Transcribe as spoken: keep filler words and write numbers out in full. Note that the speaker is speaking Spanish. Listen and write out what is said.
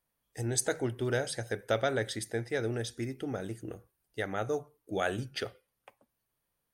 En esta cultura se aceptaba la existencia de un espíritu maligno, llamado Gualicho.